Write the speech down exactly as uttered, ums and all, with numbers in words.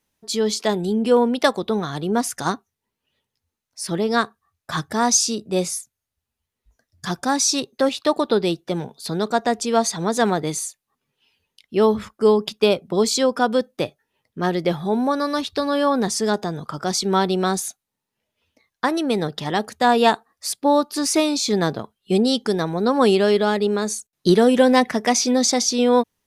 形をした人形を見たことがありますか？それがかかしです。かかしと一言で言ってもその形は様々です。洋服を着て帽子をかぶってまるで本物の人のような姿のかかしもあります。アニメのキャラクターやスポーツ選手などユニークなものもいろいろあります。いろいろなかかしの写真を